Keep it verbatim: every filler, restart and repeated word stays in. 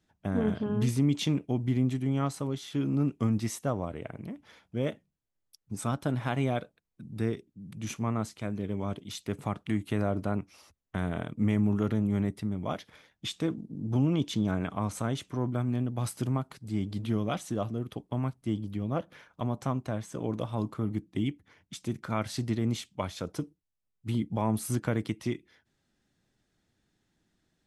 Hı Ee, hı. Bizim için o Birinci Dünya Savaşı'nın öncesi de var yani. Ve zaten her yerde düşman askerleri var. İşte farklı ülkelerden e, memurların yönetimi var. İşte bunun için yani asayiş problemlerini bastırmak diye gidiyorlar. Silahları toplamak diye gidiyorlar. Ama tam tersi orada halkı örgütleyip işte karşı direniş başlatıp bir bağımsızlık hareketi